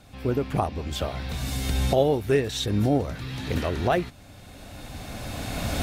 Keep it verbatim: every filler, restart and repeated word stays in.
where the problems are. All this and more in the Light